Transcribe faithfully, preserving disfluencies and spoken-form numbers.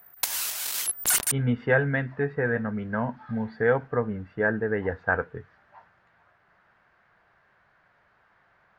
Inicialmente se denominó Museo Provincial de Bellas Artes.